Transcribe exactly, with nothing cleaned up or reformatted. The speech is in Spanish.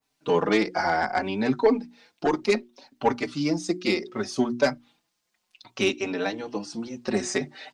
torre a, a Ninel Conde. ¿Por qué? Porque fíjense que resulta que en el año dos mil trece